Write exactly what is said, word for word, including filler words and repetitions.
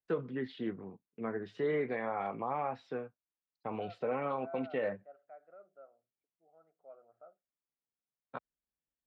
Seu objetivo? Emagrecer, ganhar massa, ficar Não, eu quero monstrão, como que ficar, eu é? quero ficar grandão, tipo o Ronnie Coleman, sabe?